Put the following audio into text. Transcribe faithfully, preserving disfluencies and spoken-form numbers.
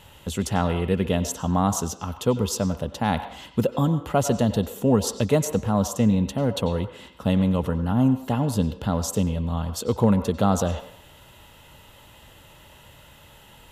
has retaliated against Hamas's October seventh attack with unprecedented force against the Palestinian territory, claiming over nine thousand Palestinian lives, according to Gaza